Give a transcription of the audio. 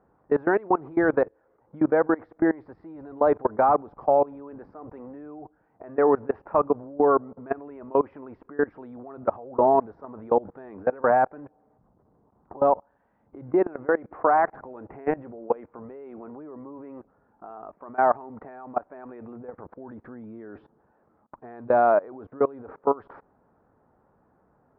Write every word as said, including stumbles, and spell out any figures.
Is there anyone here that you've ever experienced a season in life where God was calling you into something new, and there was this tug of war, mentally, emotionally, spiritually, you wanted to hold on to some of the old things? That ever happened? Well, it did in a very practical and tangible way for me. When we were moving uh, from our hometown, my family had lived there for forty-three years, and uh, it was really the first